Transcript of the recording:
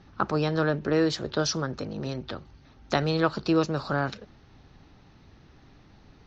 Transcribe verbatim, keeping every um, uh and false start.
apoyando el empleo y sobre todo su mantenimiento. También el objetivo es mejorar